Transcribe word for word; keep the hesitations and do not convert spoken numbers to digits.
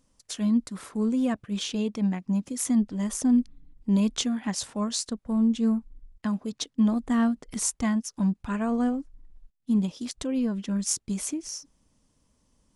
Train to fully appreciate the magnificent lesson nature has forced upon you, and which no doubt stands unparalleled in the history of your species?